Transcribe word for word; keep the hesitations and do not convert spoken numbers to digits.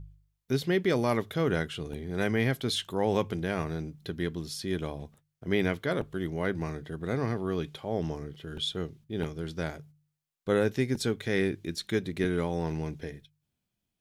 This may be a lot of code, actually, and I may have to scroll up and down and to be able to see it all. I mean, I've got a pretty wide monitor, but I don't have a really tall monitor, so, you know, there's that. But I think it's okay. It's good to get it all on one page.